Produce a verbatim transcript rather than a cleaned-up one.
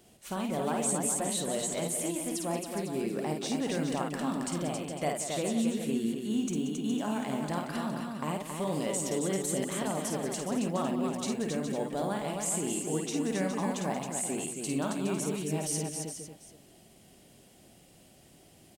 Find a licensed specialist and see if it's right for you at Juvederm dot com today. That's J U V E D E R M dot com. Add fullness to lips in adults over twenty-one with Juvederm Volbella X C or Juvederm Ultra X C. Do not use if you have symptoms.